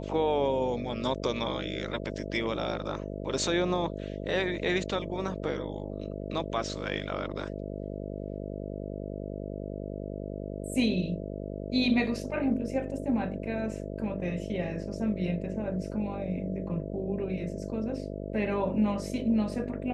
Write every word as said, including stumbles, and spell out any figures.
poco monótono y repetitivo, la verdad. Por eso yo no he, he visto algunas, pero no paso de ahí, la verdad. Sí, y me gusta, por ejemplo, ciertas temáticas, como te decía, esos ambientes a veces como de, de conjuro y esas cosas, pero no, si- no sé por qué